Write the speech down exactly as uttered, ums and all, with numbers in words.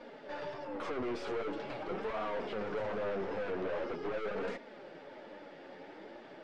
crevice with the valves and going on and uh, the blade on it.